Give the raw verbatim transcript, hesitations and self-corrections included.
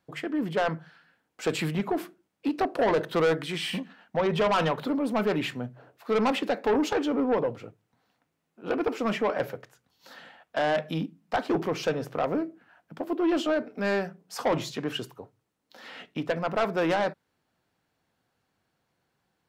U siebie widziałem przeciwników i to pole, które gdzieś, moje działania, o którym rozmawialiśmy, w którym mam się tak poruszać, żeby było dobrze. Żeby to przynosiło efekt. I takie uproszczenie sprawy powoduje, że schodzi z ciebie wszystko. I tak naprawdę ja